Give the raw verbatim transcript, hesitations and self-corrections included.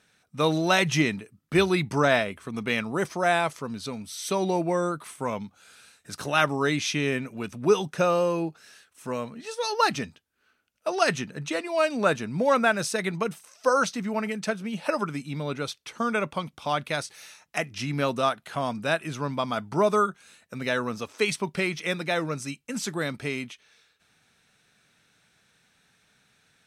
the legend Billy Bragg from the band Riff Raff, from his own solo work, from his collaboration with Wilco, from just a legend. A legend, a genuine legend. More on that in a second. But first, if you want to get in touch with me, head over to the email address, turnedoutapunk.podcast at gmail dot com. That is run by my brother and the guy who runs the Facebook page and the guy who runs the Instagram page.